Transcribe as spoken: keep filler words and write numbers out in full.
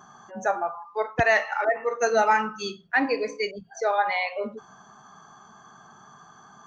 insomma, portare, aver portato avanti anche questa edizione con tutti